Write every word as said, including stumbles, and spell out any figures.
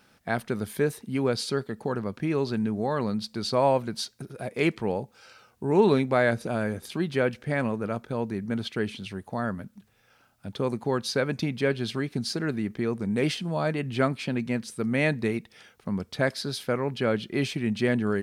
after the Fifth U S Circuit Court of Appeals in New Orleans dissolved its uh, April ruling by a, a three-judge panel that upheld the administration's requirement. Until the court's seventeen judges reconsidered the appeal, the nationwide injunction against the mandate from a Texas federal judge issued in January